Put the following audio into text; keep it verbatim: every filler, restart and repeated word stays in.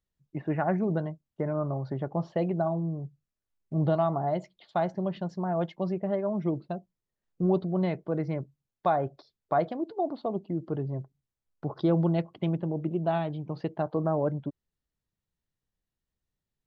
Isso já ajuda, né? Querendo ou não, você já consegue dar um, um dano a mais que te faz ter uma chance maior de conseguir carregar um jogo, sabe? Um outro boneco, por exemplo, Pyke. Pyke é muito bom para solo kill, por exemplo. Porque é um boneco que tem muita mobilidade, então você tá toda hora em tudo.